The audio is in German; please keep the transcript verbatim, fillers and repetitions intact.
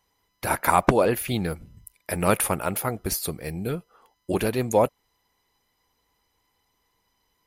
Da capo al fine: Erneut von Anfang bis zum Ende oder dem Wort